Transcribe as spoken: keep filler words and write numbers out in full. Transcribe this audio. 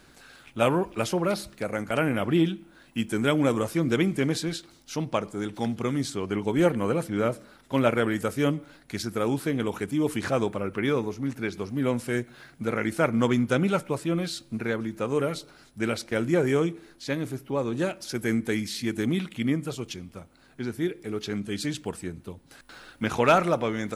Las obras, que arrancarán en abril y tendrán una duración de veinte meses, son parte del compromiso del Gobierno de la ciudad con la rehabilitación, que se traduce en el objetivo fijado para el periodo dos mil tres a dos mil once de realizar noventa mil actuaciones rehabilitadoras, de las que al día de hoy se han efectuado ya setenta y siete mil quinientas ochenta, es decir, el ochenta y seis por ciento. Mejorar la pavimentación